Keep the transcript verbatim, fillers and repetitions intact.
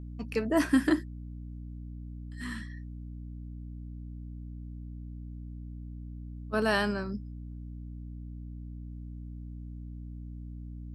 الكبدة. ولا انا.